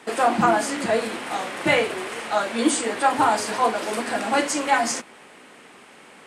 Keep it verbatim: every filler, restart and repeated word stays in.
的状况呢是可以呃被呃允许的状况的时候呢，我们可能会尽量。